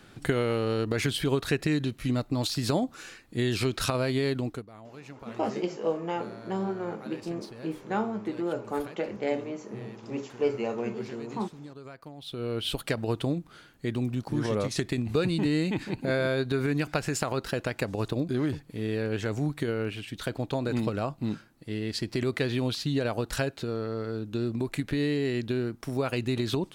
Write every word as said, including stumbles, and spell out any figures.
Que, bah, je suis retraité depuis maintenant six ans et je travaillais donc bah, en région parisienne. Because it's oh, now, now, now, it's now to do a contract there means which place they are going to do. J'avais des souvenirs de vacances euh, sur Cap-Breton et donc du coup et j'ai voilà. dit que c'était une bonne idée euh, de venir passer sa retraite à Cap-Breton. Et, oui. et euh, j'avoue que je suis très content d'être mmh. là. Mmh. Et c'était l'occasion aussi à la retraite euh, de m'occuper et de pouvoir aider les autres.